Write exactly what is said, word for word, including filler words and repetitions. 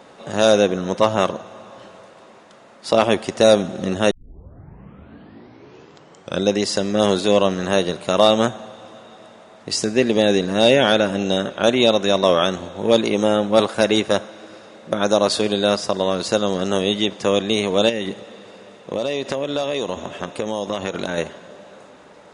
هذا بن المطهر صاحب كتاب منهاج الذي سماه زورا منهاج الكرامة يستدل بهذه الآية على أن علي رضي الله عنه هو الإمام والخليفة بعد رسول الله صلى الله عليه وسلم، وأنه يجب توليه ولا يجب ولا يتولى غيره كما هو ظاهر الآية.